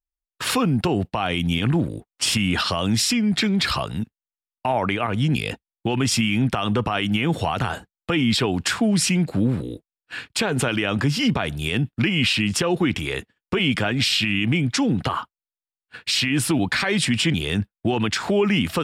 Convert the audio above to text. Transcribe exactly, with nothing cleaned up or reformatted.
奋斗百年路，启航新征程。二零二一年，我们喜迎党的百年华诞，备受初心鼓舞，站在两个一百年历史交汇点，倍感使命重大。十四五开局之年，我们踔厉奋